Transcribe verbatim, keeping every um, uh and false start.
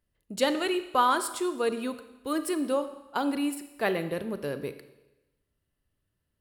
جَنؤری پانٛژھ چھُ ؤرۍ یُک پٲنٛژِم دۄہ اَنگریزی کیلنڈر مُطٲبِق۔